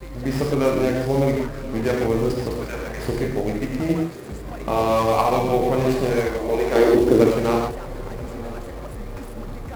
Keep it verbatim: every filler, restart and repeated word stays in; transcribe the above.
By sa teda nejak zlomili ľudia, povedzme sa teda vysoké politiky, alebo konečne Monika Jorovská začína